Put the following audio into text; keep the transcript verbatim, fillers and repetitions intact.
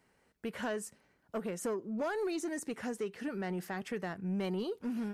Because, okay, so one reason is because they couldn't manufacture that many. Mm-hmm.